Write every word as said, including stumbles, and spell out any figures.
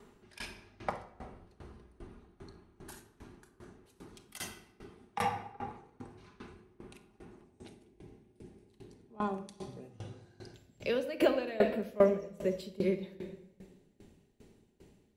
Wow. It was like a little performance that you did.